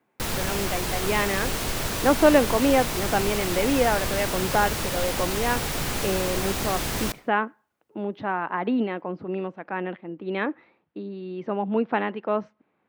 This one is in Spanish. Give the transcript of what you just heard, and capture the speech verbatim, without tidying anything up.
gastronómica italiana, no solo en comida, sino también en bebida, ahora te voy a contar, pero de comida, eh, mucho pizza, mucha harina consumimos acá en Argentina y somos muy fanáticos